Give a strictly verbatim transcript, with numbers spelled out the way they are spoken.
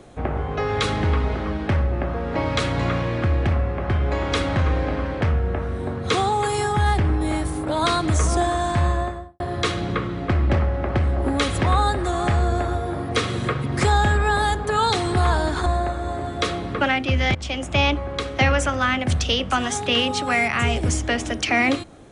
When I do the chin stand, there was a line of tape on the stage where I was supposed to turn.